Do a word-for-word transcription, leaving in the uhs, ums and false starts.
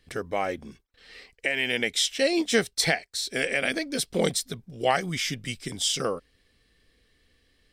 Hunter Biden. And in an exchange of texts, and I think this points to why we should be concerned,